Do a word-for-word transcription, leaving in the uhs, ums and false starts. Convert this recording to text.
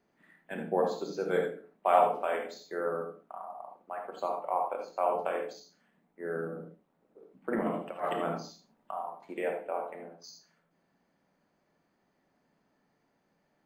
And for specific file types, your uh, Microsoft Office file types, your pretty much documents, um, P D F documents,